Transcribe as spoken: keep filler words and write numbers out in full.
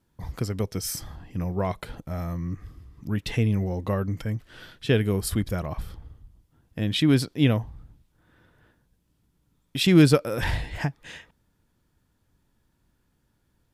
because I built this, you know, rock um, retaining wall garden thing. She had to go sweep that off. And she was, you know, she was... Uh,